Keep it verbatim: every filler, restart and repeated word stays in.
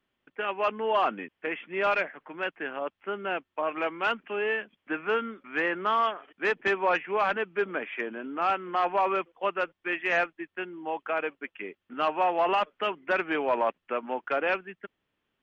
Tavanwani peşniyarê hikûmetê hatine parlamentoyê divin vêna vê pêvajowanê bimeşênin. Nava wê xwe de dibêje hev dîtin mokarê bike. Nava welat de dervê welat de mokarê hev dîtin